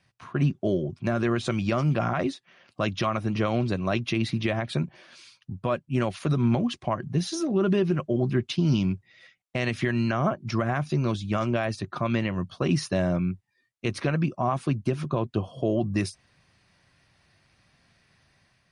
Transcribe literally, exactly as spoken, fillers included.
pretty old. Now, there are some young guys like Jonathan Jones and like J C Jackson, but, you know, for the most part, this is a little bit of an older team. And if you're not drafting those young guys to come in and replace them, it's going to be awfully difficult to hold this